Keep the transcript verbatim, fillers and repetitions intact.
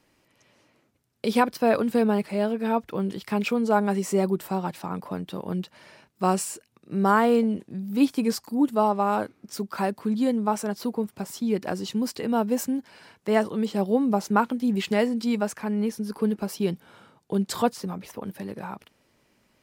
Ich habe zwei Unfälle in meiner Karriere gehabt und ich kann schon sagen, dass ich sehr gut Fahrrad fahren konnte. Und was mein wichtiges Gut war, war zu kalkulieren, was in der Zukunft passiert. Also ich musste immer wissen, wer ist um mich herum, was machen die, wie schnell sind die, was kann in der nächsten Sekunde passieren. Und trotzdem habe ich zwei Unfälle gehabt.